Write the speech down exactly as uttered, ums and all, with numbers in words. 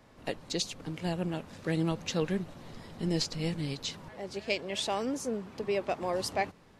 I just, I'm glad I'm not bringing up children in this day and age. Educating your sons and to be a bit more respectful.